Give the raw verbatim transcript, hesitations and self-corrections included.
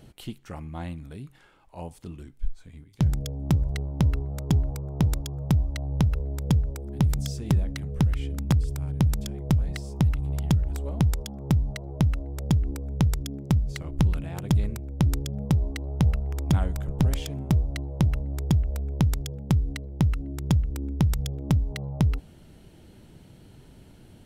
kick drum mainly of the loop. So here we go. And you can see that compression starting to take place, and you can hear it as well. So I'll pull it out again. No compression.